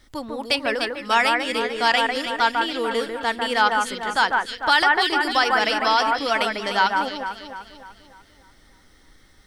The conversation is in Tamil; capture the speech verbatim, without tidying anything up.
மூட்டைகளும் மழை நீரில் கரைந்து தண்ணீரோடு தண்ணீராக சென்றதால் பல கோடி ரூபாய் வரை பாதிப்பு அடைந்துள்ளதாகவும்